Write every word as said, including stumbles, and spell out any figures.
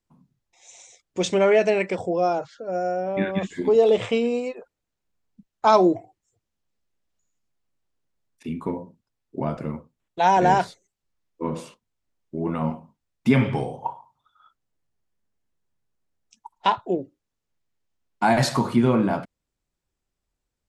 Pues me la voy a tener que jugar. Mira, Ah, voy a elegir A U. cinco, cuatro, La A, la A. tres, dos, uno. ¡Tiempo! A U. Ha escogido la